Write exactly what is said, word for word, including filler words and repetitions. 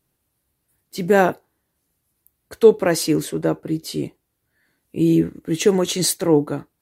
Тебя кто просил сюда прийти? И причем очень строго.